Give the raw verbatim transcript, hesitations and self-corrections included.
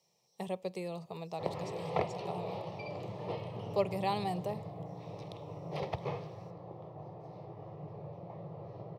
he repetido los comentarios que se dicen acerca de mí. Porque realmente